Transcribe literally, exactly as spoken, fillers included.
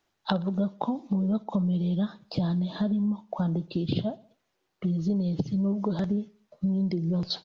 Avuga ko mu bibakomerera cyane harimo kwandikisha bizinesi n'ubwo hari n'ibindi bibazo